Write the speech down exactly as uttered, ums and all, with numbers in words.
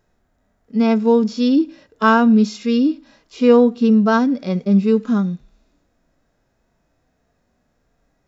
Navroji R Mistri Cheo Kim Ban and Andrew Phang